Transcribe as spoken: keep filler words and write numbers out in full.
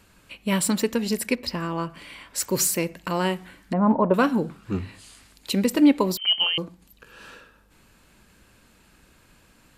Já jsem si to vždycky přála zkusit, ale nemám odvahu. Hmm. Čím byste mě povzbudil?